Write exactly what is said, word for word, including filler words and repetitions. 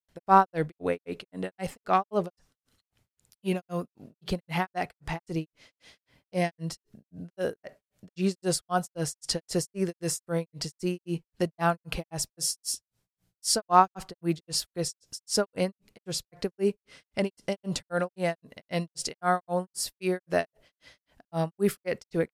the Father be awakened. And I think all of us, you know, we can have that capacity. And the, Jesus wants us to, to see that this spring, to see the downcast. So often we just focus so introspectively and internally and, and just in our own sphere that um, we forget to